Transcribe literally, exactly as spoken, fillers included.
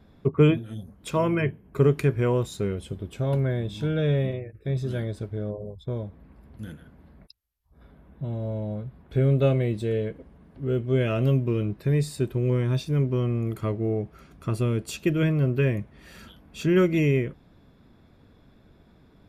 그 음, 처음에 그렇게 배웠어요. 저도 처음에 실내 네, 테니스장에서 배워서 네네. 어, 배운 다음에 이제 외부에 아는 분, 테니스 동호회 하시는 분 가고 가서 치기도 했는데 실력이